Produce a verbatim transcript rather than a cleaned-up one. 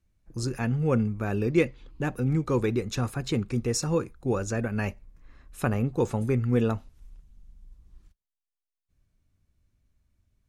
dự án nguồn và lưới điện đáp ứng nhu cầu về điện cho phát triển kinh tế xã hội của giai đoạn này. Phản ánh của phóng viên Nguyên Long.